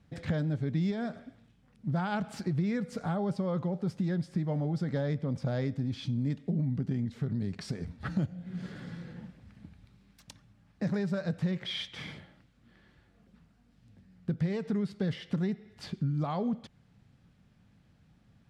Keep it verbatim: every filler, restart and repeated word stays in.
kennen für die, wird es auch so ein Gottesdienst sein, wo man rausgeht und sagt, das ist nicht unbedingt für mich gewesen. Ich lese einen Text. Der Petrus bestritt laut